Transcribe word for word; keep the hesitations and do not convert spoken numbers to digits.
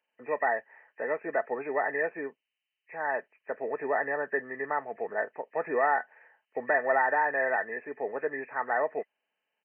ทั่วไปแต่ก็คือแบบผมรู้สึกว่าอันนี้ก็คือใช่แต่ผมก็ถือว่าอันนี้มันเป็นมินิมัมของผมแล้วเพราะถือว่าผมแบ่งเวลาได้ในระดับนี้คือผมก็จะมีไทม์ไลน์ว่าผม